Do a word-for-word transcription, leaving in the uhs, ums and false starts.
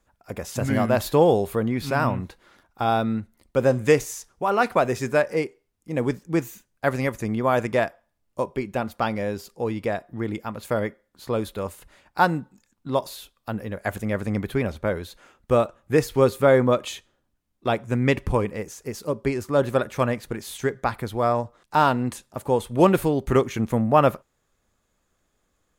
I guess, setting Mood. out their stall for a new sound. Mm. Um, but then this, what I like about this is that it, you know, with, with everything, everything, you either get upbeat dance bangers or you get really atmospheric, slow stuff, and lots, and, you know, everything, everything in between, I suppose. But this was very much like the midpoint. It's it's upbeat, there's loads of electronics, but it's stripped back as well. And, of course, wonderful production from one of